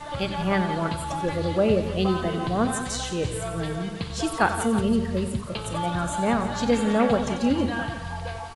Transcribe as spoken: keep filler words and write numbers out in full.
Aunt Hannah wants to give it away if anybody wants it, she explained. She's got so many crazy books in the house now, she doesn't know what to do with them.